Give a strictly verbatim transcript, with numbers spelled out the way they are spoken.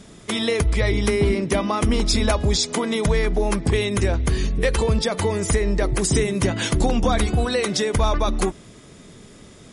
ile pya ile enda mamichi la bushkuni webo mpenda ekonja konsenda kusenda kumbali ulenje baba ku